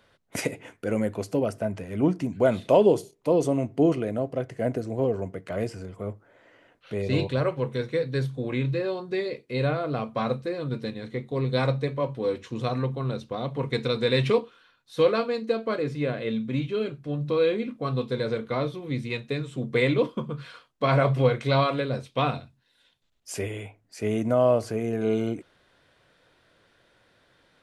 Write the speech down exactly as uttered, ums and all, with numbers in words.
Pero me costó bastante. El último, bueno, todos, todos son un puzzle, ¿no? Prácticamente es un juego de rompecabezas el juego. Sí, Pero claro, porque es que descubrir de dónde era la parte donde tenías que colgarte para poder chuzarlo con la espada, porque tras del hecho solamente aparecía el brillo del punto débil cuando te le acercabas suficiente en su pelo para poder clavarle la espada. sí, sí, no, sí. el-